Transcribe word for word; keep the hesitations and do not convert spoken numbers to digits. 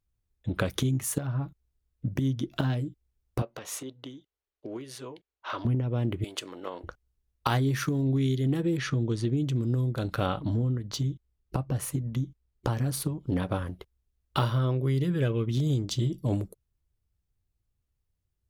nka King Saha, Big I, Papa Sidi, Weasel hamwe n'abandi bingi munonga. Ayeshongwire n'abeshongozi bingi munonga nka Mono G, Papa Sidi, Paraso n'abandi. Ahangwire ebirabo byingi omu